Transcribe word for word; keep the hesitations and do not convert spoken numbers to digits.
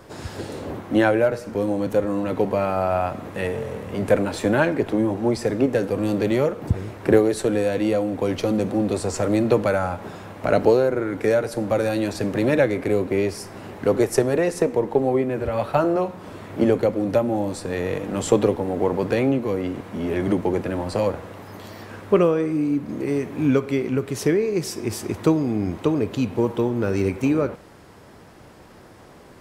Ni hablar si podemos meternos en una Copa eh, Internacional, que estuvimos muy cerquita del torneo anterior. Sí. Creo que eso le daría un colchón de puntos a Sarmiento para, para poder quedarse un par de años en primera, que creo que es lo que se merece por cómo viene trabajando y lo que apuntamos eh, nosotros como cuerpo técnico y, y el grupo que tenemos ahora. Bueno, y, eh, lo, que, lo que se ve es, es, es todo, un, todo un equipo, toda una directiva